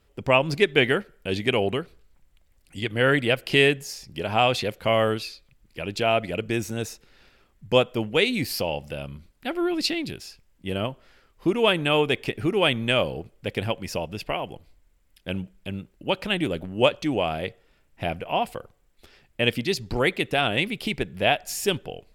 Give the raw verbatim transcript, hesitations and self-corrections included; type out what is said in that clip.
The problems get bigger as you get older. You get married, you have kids, you get a house, you have cars, you got a job, you got a business. But the way you solve them never really changes. You know, who do I know that can, who do I know that can help me solve this problem? And and what can I do? Like, what do I have to offer? And if you just break it down, and if you keep it that simple,